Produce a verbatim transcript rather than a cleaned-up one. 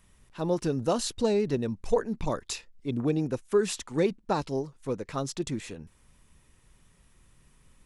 Hamilton thus played an important part in winning the first great battle for the Constitution.